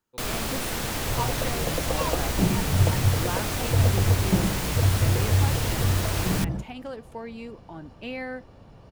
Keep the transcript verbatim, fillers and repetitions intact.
Lastly, I will tangle it for you on air.